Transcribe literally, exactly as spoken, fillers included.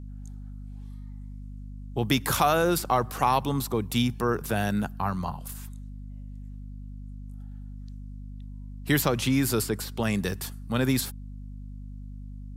Well, because our problems go deeper than our mouth. Here's how Jesus explained it. One of these